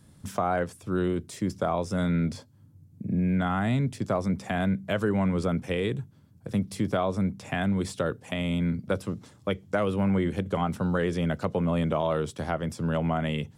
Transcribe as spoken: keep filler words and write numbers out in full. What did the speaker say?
five through two thousand nine, two thousand ten, everyone was unpaid. I think two thousand ten we start paying. That's what, like that was when we had gone from raising a couple million dollars to having some real money